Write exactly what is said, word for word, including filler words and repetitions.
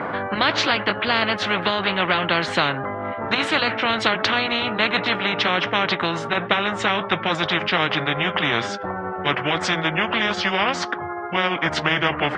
Much like the planets revolving around our sun, these electrons are tiny, negatively charged particles that balance out the positive charge in the nucleus. But what's in the nucleus, you ask? Well, it's made up of